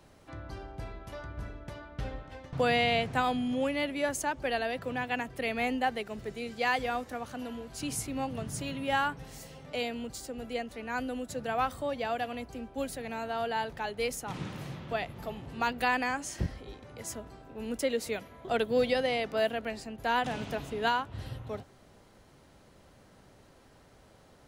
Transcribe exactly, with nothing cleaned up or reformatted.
Pues estamos muy nerviosas, pero a la vez con unas ganas tremendas de competir ya. Llevamos trabajando muchísimo con Silvia, eh, muchísimos días entrenando, mucho trabajo, y ahora con este impulso que nos ha dado la alcaldesa, pues con más ganas y eso, con mucha ilusión. Orgullo de poder representar a nuestra ciudad por